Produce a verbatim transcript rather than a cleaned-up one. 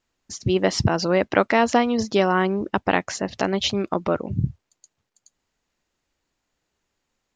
Členství ve svazu je prokázání vzdělání a praxe v tanečním oboru.